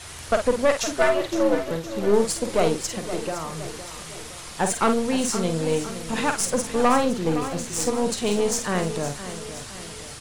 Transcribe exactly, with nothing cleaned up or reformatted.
But the retrograde movement towards the gate had begun. As unreasoningly, perhaps as blindly as the simultaneous anger,